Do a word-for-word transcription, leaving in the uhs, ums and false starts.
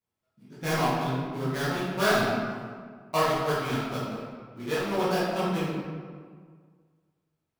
Then often we're apparently friends are just working on something. We didn't know what that something